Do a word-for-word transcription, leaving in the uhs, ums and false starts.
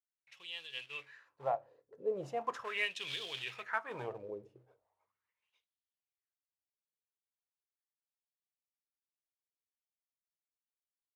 抽烟的人都对吧？那你先不抽烟就没有问题，喝咖啡能有什么问题？